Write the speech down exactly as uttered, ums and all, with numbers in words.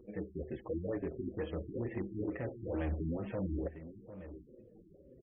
Las escuelas de ciencias sociales implican o la enseñanza universitaria.